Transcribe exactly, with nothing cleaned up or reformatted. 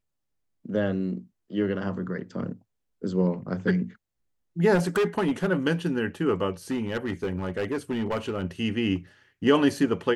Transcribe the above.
then you're going to have a great time as well, I think. Yeah, it's a great point. You kind of mentioned there too about seeing everything. Like, I guess when you watch it on T V, you only see the players